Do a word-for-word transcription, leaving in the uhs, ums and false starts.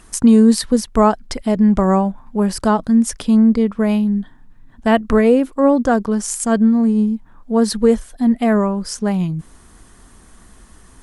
This news was brought to Edinburgh, where Scotland's king did reign, that brave Earl Douglas suddenly was with an arrow slain.